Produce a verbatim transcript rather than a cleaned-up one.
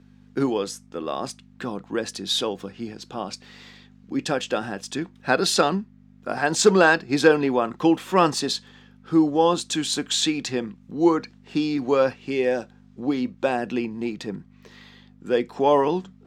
who was the last, God rest his soul, for he has passed, we touched our hats to, had a son, a handsome lad, his only one, called Francis, who was to succeed him. Would he were here, we badly need him. They quarrelled,